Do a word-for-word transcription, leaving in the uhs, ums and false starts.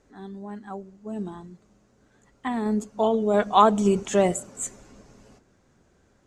and one a woman, and all were oddly dressed.